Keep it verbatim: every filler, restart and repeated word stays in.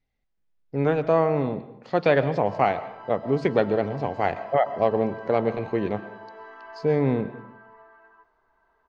มันน่าจะต้องเข้าใจกันทั้งสองฝ่ายแบบรู้สึกแบบเดียวกันทั้งสองฝ่ายว่าเรากำลังกำลังเป็นคนคุยอยู่เนาะซึ่ง